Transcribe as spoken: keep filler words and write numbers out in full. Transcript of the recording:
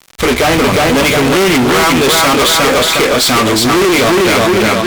put a gain on it, and then you can really ram this sound, sound, sound, sound really, really up and down.